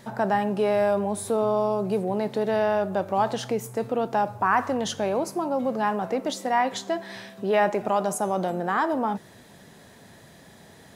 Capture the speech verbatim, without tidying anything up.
Kadangi mūsų gyvūnai turi beprotiškai stiprų tą patinišką jausmą, galbūt galima taip išsireikšti, jie taip rodo savo dominavimą.